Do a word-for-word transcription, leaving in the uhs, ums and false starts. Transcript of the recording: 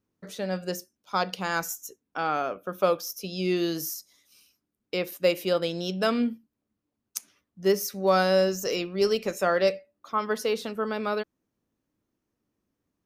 description of this podcast uh, for folks to use if they feel they need them. This was a really cathartic conversation for my mother.